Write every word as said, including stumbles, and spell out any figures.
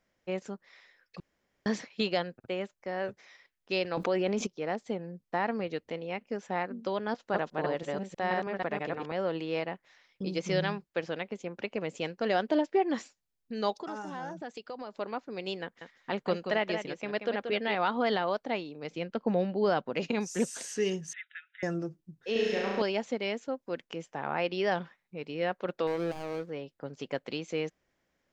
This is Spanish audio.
eso, cosas gigantescas que no podía ni siquiera sentarme. Yo tenía que usar donas para poder sentarme, para que no me doliera. Y yo he sido una Ujú. persona que siempre que me siento levanto las piernas, no cruzadas Ajá. así como de forma femenina, al contrario, sino que meto una pierna debajo de la otra y me siento como un Buda, por ejemplo. Sí, sí, entiendo. Y yo no podía hacer eso porque estaba herida, herida por todos lados, de, con cicatrices.